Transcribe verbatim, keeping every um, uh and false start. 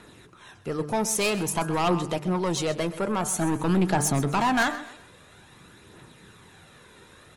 pelo Conselho Estadual de Tecnologia da Informação e Comunicação do Paraná,